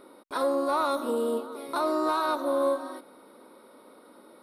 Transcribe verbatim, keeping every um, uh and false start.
Allahu, Allahu.